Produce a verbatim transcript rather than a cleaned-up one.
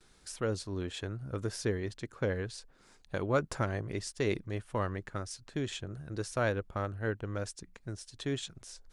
resolution of the series declares at what time a state may form a constitution and decide upon her domestic institutions.